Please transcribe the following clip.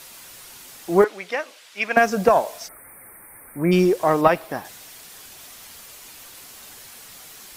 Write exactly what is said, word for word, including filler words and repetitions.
We're, we get, even as adults, we are like that.